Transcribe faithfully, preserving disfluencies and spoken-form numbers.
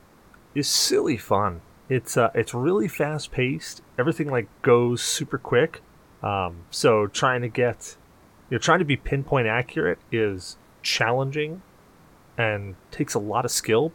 is silly fun. It's uh, it's really fast paced. Everything like goes super quick. Um, so trying to get, you know, trying to be pinpoint accurate is challenging and takes a lot of skill.